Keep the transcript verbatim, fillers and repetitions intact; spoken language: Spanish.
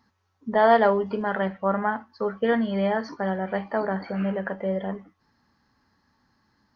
Dada la última reforma, surgieron ideas para la restauración de la catedral.